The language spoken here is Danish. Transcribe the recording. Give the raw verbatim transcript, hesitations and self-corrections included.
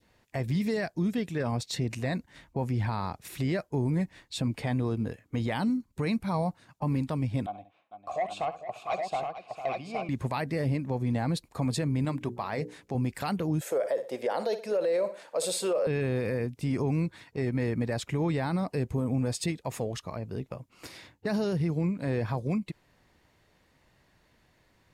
Er vi ved at udvikle os til et land, hvor vi har flere unge, som kan noget med, med hjernen, brainpower og mindre med hænderne? Kort sagt og frækt sagt, er vi egentlig på vej derhen, hvor vi nærmest kommer til at minde om Dubai, hvor migranter udfører alt det, vi andre ikke gider lave, og så sidder øh, de unge øh, med, med deres kloge hjerner øh, på en universitet og forsker, og jeg ved ikke hvad. Jeg hedder Harun, øh, Harun